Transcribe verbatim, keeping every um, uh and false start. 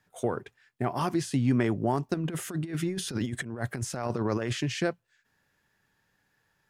court. Now, obviously, you may want them to forgive you so that you can reconcile the relationship.